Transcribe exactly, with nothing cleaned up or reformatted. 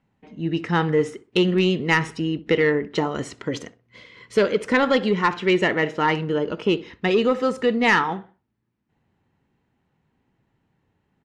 you become this angry, nasty, bitter, jealous person. So it's kind of like you have to raise that red flag and be like, okay, my ego feels good now.